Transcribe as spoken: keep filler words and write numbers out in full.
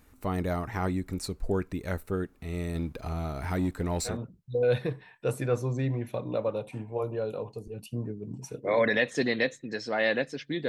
find out how you can support the effort and uh, how you can also. Ja, äh, dass sie das so semi fanden, aber natürlich wollen die halt auch, dass ihr Team gewinnt. Ist ja Oh, der letzte, den letzten, das war ja der letzte Spieltag.